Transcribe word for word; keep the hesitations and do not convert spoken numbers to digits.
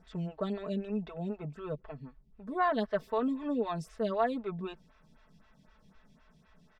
tumgua no anim de wɔn bebree pon ho. Bra latefo no hunu wɔn sɛ wɔayɛ bebree